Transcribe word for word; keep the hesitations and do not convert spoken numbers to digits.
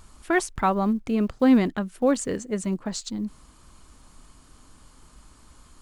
First problem, the employment of forces is in question.